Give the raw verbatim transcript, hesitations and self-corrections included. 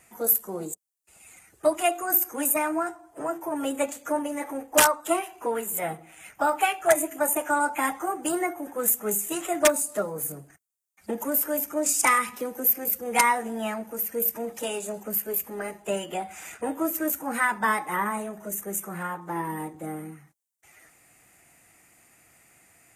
Cuscuz. Porque cuscuz é uma, uma comida que combina com qualquer coisa. Qualquer coisa que você colocar combina com cuscuz, fica gostoso. Um cuscuz com charque, um cuscuz com galinha, um cuscuz com queijo, um cuscuz com manteiga, um cuscuz com rabada. Ai, um cuscuz com rabada.